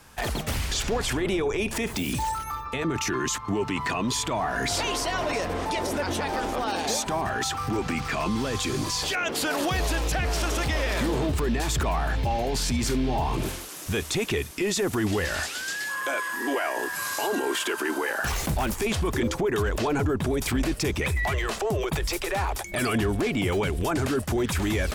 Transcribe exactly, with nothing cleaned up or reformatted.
Sports Radio eight fifty. Amateurs will become stars. Chase Elliott gets the checker flag. Stars will become legends. Johnson wins in Texas again. You're home for NASCAR all season long. The Ticket is everywhere. Uh, well, almost everywhere. On Facebook and Twitter at one hundred point three The Ticket. On your phone with the Ticket app. And on your radio at one hundred point three F